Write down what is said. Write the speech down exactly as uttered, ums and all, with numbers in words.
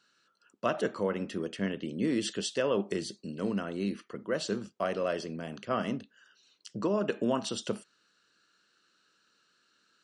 But according to Eternity News, Costello is no naive progressive idolizing mankind. God wants us to